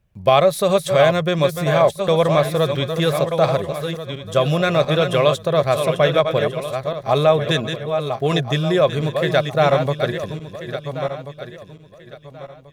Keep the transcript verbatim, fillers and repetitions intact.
ବାରଶହ ଛୟାନବେ ମସିହା ଅକ୍ଟୋବର ମାସର ଦ୍ୱିତୀୟ ସପ୍ତାହରେ ଯମୁନା ନଦୀର ଜଳସ୍ତର ହ୍ରାସ ପାଇବା ପରେ ଆଲାଉଦ୍ଦିନ୍ ପୁଣି ଦିଲ୍ଲୀ ଅଭିମୁଖେ ଯାତ୍ରା ଆରମ୍ଭ କରିଥିଲେ ।